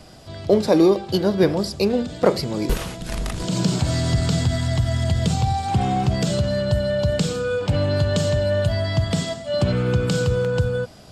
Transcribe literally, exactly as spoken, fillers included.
Un saludo y nos vemos en un próximo video.